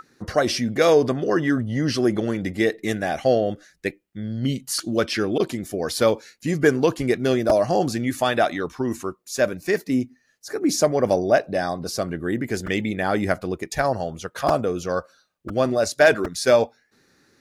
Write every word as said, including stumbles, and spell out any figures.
price you go, the more you're usually going to get in that home that meets what you're looking for. So if you've been looking at million dollar homes and you find out you're approved for seven fifty, it's going to be somewhat of a letdown to some degree, because maybe now you have to look at townhomes or condos or one less bedroom. So